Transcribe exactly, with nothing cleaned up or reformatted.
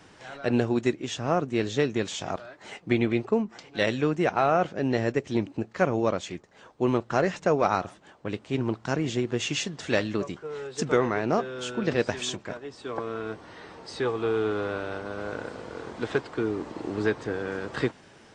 انه يدير اشهار ديال الجل ديال الشعر. بيني وبينكم العلودي عارف ان هذاك اللي متنكر هو رشيد، والمنقري حتى هو عارف، ولكن المنقري جاي باش يشد في العلودي. تبعوا معنا شكون اللي غيطيح في الشبكه. sur le le fait que vous êtes très